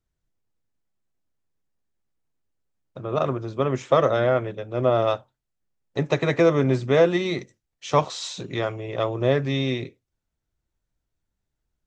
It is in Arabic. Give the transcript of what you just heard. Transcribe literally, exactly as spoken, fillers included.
انا لا، انا بالنسبه لي مش فارقه يعني، لان انا انت كده كده بالنسبه لي شخص يعني او نادي